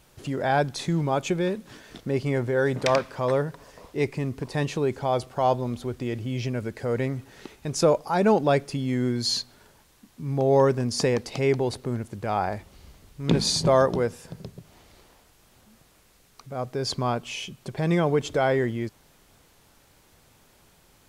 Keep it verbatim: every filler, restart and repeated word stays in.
If you add too much of it, making a very dark color, it can potentially cause problems with the adhesion of the coating. And so I don't like to use more than, say, a tablespoon of the dye. I'm going to start with about this much, depending on which dye you're using.